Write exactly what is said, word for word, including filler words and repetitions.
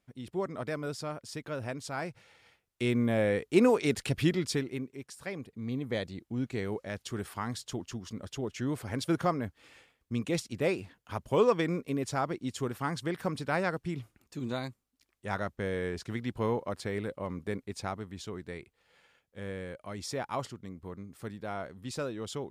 i spurten, og dermed så sikrede han sig en, øh, endnu et kapitel til en ekstremt mindeværdig udgave af Tour de France to tusind toogtyve for hans vedkommende. Min gæst i dag har prøvet at vinde en etape i Tour de France. Velkommen til dig, Jakob Pihl. Tusind tak. Jakob, øh, skal vi ikke lige prøve at tale om den etape, vi så i dag? Øh, og især afslutningen på den, fordi der, vi sad jo og så